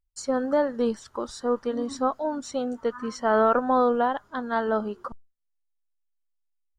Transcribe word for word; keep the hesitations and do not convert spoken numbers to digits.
Para la grabación del disco se utilizó un sintetizador modular analógico.